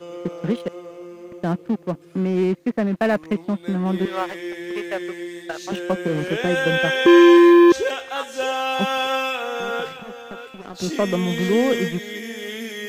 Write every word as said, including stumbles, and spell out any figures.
richesse. C'est un tout, quoi. Mais est-ce que ça met pas la pression finalement de devoir respecter sa politique? Bah, moi, je crois qu'on peut pas être bonne partie. Un peu forte dans mon boulot et du coup